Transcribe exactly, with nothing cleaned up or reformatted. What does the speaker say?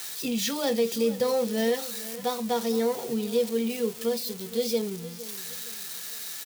Il joue avec les Denver Barbarians où il évolue au poste de deuxième ligne.